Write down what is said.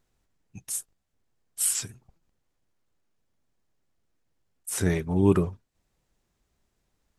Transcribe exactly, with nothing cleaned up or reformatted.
S- se- Seguro.